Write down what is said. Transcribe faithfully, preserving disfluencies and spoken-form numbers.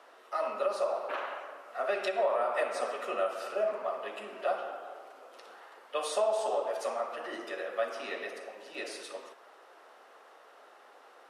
Andra sa: han verkar vara en som förkunnar främmande gudar. De sa så eftersom han predikade evangeliet om Jesus och